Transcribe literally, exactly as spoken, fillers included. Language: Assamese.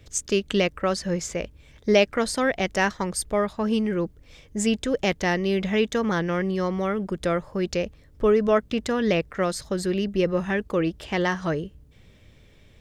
ষ্টিক লেক্ৰছ হৈছে লেক্ৰছৰ এটা সংস্পৰ্শহীন ৰূপ যিটো এটা নিৰ্ধাৰিত মানৰ নিয়মৰ গোটৰ সৈতে পৰিৱৰ্তিত লেক্ৰছ সঁজুলি ব্যৱহাৰ কৰি খেলা হয়।